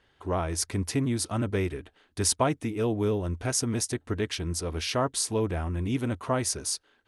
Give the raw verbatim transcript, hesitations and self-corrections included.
rise continues unabated, despite the ill will and pessimistic predictions of a sharp slowdown and even a crisis.